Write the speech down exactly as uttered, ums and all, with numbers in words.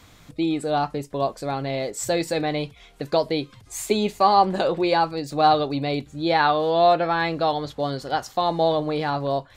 These are lapis blocks around here. So, so many. They've got the seed farm that we have as well that we made. Yeah, a lot of iron golem spawners. So let's farm more than we have. Well,